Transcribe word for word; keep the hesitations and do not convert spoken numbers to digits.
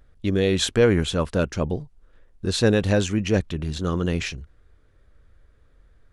You may spare yourself that trouble. The Senate has rejected his nomination.